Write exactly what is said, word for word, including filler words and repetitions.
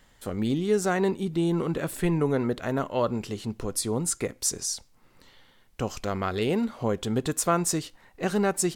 Familie seinen Ideen und Erfindungen mit einer ordentlichen Portion Skepsis. Tochter Marleen, heute Mitte zwanzig, erinnert sich